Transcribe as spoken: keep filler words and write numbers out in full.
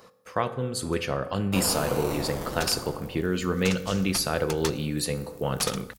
Problems which are undecidable using classical computers remain undecidable using quantum